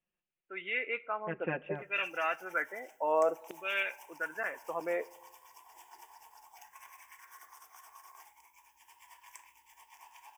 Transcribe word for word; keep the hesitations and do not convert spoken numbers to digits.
तो ये एक काम हम कर अच्छा, सकते हैं अच्छा। कि अगर हम रात में बैठे और सुबह उतर जाएँ तो हमें